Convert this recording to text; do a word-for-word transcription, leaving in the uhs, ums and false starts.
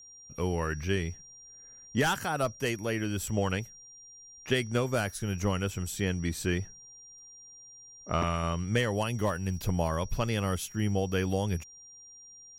org. Yachad update later this morning. Jake Novak's going to join us from C N B C. Um, Mayor Weingarten in tomorrow. Plenty on our stream all day long at